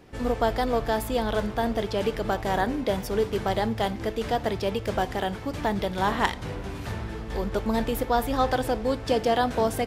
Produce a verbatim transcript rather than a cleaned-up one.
merupakan lokasi yang rentan terjadi kebakaran dan sulit dipadamkan ketika terjadi kebakaran hutan dan lahan. Untuk mengantisipasi hal tersebut, jajaran Polsek